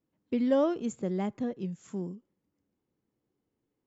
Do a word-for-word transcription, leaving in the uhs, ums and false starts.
Below is the letter in full.